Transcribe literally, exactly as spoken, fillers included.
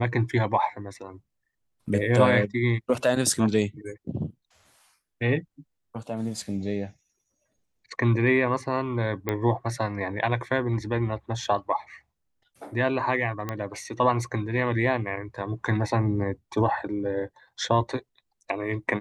أماكن فيها بحر مثلا. إيه بت... رأيك تيجي رحت تعمل إيه في نروح اسكندريه؟ اسكندرية؟ إيه؟ رحت تعمل ايه في اسكندريه؟ اسكندرية مثلا بنروح مثلا، يعني أنا كفاية بالنسبة لي إن أنا أتمشى على البحر. دي أقل حاجة يعني بعملها، بس طبعا اسكندرية مليانة، يعني أنت ممكن مثلا تروح الشاطئ، يعني يمكن